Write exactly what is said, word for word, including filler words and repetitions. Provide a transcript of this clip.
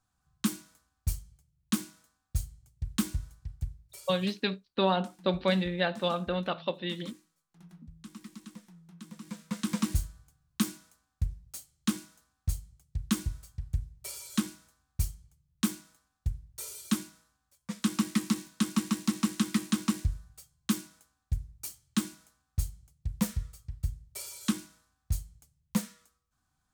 Bon, juste toi, ton point de vue à toi, dans ta propre vie.